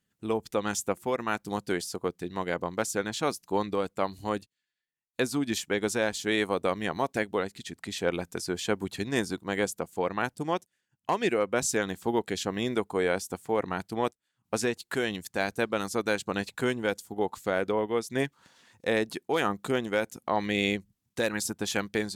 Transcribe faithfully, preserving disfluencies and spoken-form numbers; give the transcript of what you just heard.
loptam ezt a formátumot, ő is szokott egy magában beszélni, és azt gondoltam, hogy ez úgyis még az első évad, ami a matekból egy kicsit kísérletezősebb, úgyhogy nézzük meg ezt a formátumot. Amiről beszélni fogok, és ami indokolja ezt a formátumot, az egy könyv, tehát ebben az adásban egy könyvet fogok feldolgozni, egy olyan könyvet, ami természetesen pénz,